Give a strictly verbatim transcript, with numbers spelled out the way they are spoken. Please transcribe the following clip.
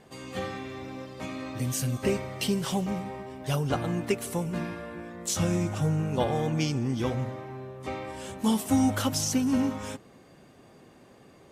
凌晨的天空有冷的風吹碰我面容，我呼吸聲